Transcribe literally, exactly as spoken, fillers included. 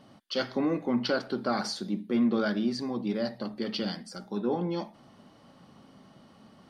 C'è comunque un certo tasso di pendolarismo diretto a Piacenza, Codogno